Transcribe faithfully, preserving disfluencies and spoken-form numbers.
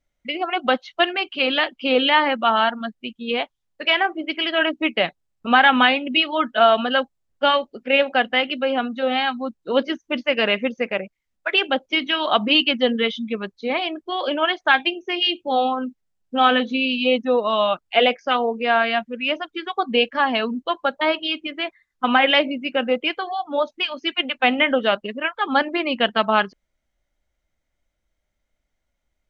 लेकिन हमने बचपन में खेला खेला है, बाहर मस्ती की है, तो क्या है ना, फिजिकली थोड़े फिट है। हमारा माइंड भी वो अ, मतलब क्रेव करता है कि भाई हम जो है वो वो चीज फिर से करें, फिर से करें। बट ये बच्चे जो अभी के जनरेशन के बच्चे हैं, इनको इन्होंने स्टार्टिंग से ही फोन टेक्नोलॉजी, ये जो एलेक्सा हो गया या फिर ये सब चीजों को देखा है, उनको पता है कि ये चीजें हमारी लाइफ इजी कर देती है, तो वो मोस्टली उसी पे डिपेंडेंट हो जाती है, फिर उनका मन भी नहीं करता बाहर